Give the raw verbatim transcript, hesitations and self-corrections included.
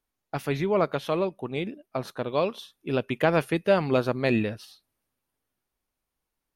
Afegiu a la cassola el conill, els caragols i la picada feta amb les ametlles.